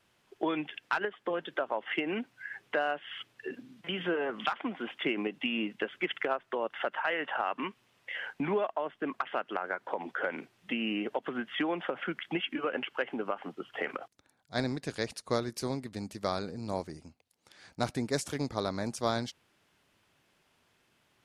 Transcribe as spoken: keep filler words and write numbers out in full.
Und alles deutet darauf hin, dass diese Waffensysteme, die das Giftgas dort verteilt haben, nur aus dem Assad-Lager kommen können. Die Opposition verfügt nicht über entsprechende Waffensysteme. Eine Mitte-Rechts-Koalition gewinnt die Wahl in Norwegen. Nach den gestrigen Parlamentswahlen